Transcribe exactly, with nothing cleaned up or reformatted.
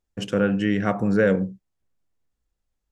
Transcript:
A história de Rapunzel.